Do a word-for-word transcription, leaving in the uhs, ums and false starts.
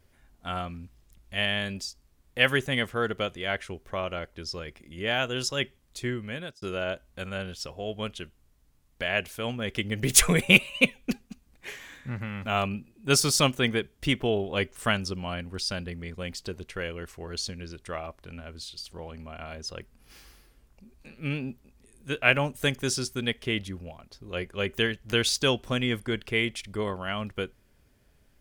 Um, and everything I've heard about the actual product is like, yeah, there's like two minutes of that, and then it's a whole bunch of bad filmmaking in between. mm-hmm. Um, this was something that people, like friends of mine, were sending me links to the trailer for as soon as it dropped, and I was just rolling my eyes like, mm, th- I don't think this is the Nick Cage you want. Like, like there, there's still plenty of good Cage to go around, but